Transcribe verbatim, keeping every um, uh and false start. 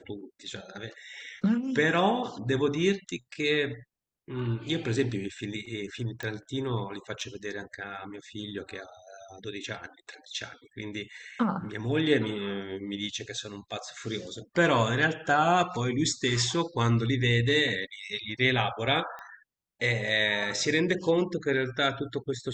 tutti, cioè, ave- Mm. però devo dirti che mm, io per esempio i film, i film in Tarantino li faccio vedere anche a mio figlio che ha dodici anni, tredici anni, quindi Ah, mia moglie mi, mi dice che sono un pazzo furioso, però in realtà poi lui stesso quando li vede, li, li rielabora e si rende conto che in realtà tutto questo